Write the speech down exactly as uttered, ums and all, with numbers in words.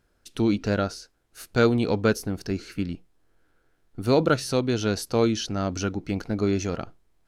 tu i teraz, w pełni obecnym w tej chwili. Wyobraź sobie, że stoisz na brzegu pięknego jeziora.